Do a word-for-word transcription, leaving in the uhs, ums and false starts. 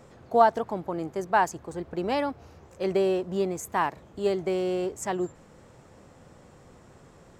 cuatro componentes básicos. El primero, el de bienestar y el de salud